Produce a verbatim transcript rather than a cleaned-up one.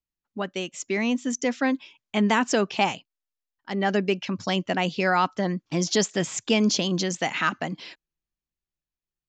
What they experience is different, and that's okay. Another big complaint that I hear often is just the skin changes that happen.